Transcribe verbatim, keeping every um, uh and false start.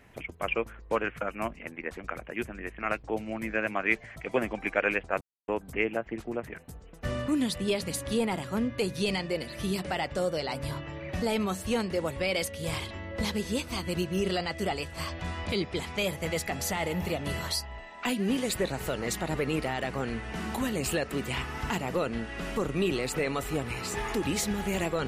a su paso por el Fresno en dirección Calatayud, en dirección a la Comunidad de Madrid, que pueden complicar el estado de la circulación. Unos días de esquí en Aragón te llenan de energía para todo el año. La emoción de volver a esquiar, la belleza de vivir la naturaleza, el placer de descansar entre amigos. Hay miles de razones para venir a Aragón. ¿Cuál es la tuya? Aragón, por miles de emociones. Turismo de Aragón.